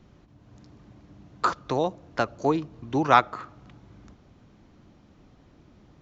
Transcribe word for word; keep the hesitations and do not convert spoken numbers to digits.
кто такой дурак